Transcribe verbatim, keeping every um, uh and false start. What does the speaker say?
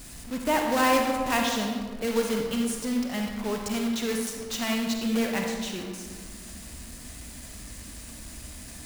With that wave of passion, there was an instant and portentous change in their attitudes.